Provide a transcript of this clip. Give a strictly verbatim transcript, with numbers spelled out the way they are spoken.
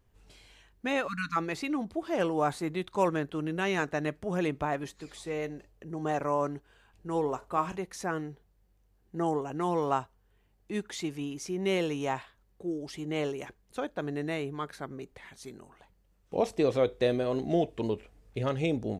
Me odotamme sinun puheluasi nyt kolmen tunnin ajan tänne puhelinpäivystykseen numeroon nolla kahdeksan nolla nolla yksi viisi neljä kuusi neljä. Soittaminen ei maksa mitään sinulle. Postiosoitteemme on muuttunut ihan himpun